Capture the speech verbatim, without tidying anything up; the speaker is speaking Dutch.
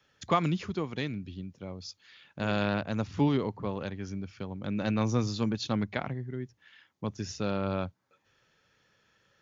Ze kwamen niet goed overeen in het begin, trouwens. Uh, en dat voel je ook wel ergens in de film. En, en dan zijn ze zo'n beetje naar elkaar gegroeid. Wat is... Uh,